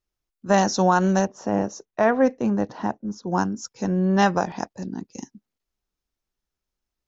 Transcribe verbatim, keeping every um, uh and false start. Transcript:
There's one that says, everything that happens once can never happen again.